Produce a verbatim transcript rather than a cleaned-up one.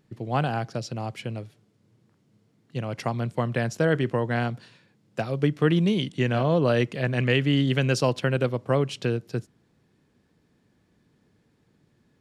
people want to access an option of, you know, a trauma-informed dance therapy program, that would be pretty neat, you know, like, and, and maybe even this alternative approach to, to